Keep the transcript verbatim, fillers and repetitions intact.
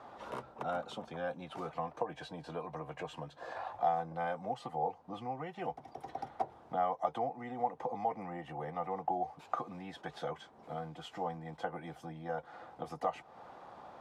Uh, something that needs working on, probably just needs a little bit of adjustment. And uh, most of all, there's no radio. Now, I don't really want to put a modern radio in. I don't want to go cutting these bits out and destroying the integrity of the uh, of the dash.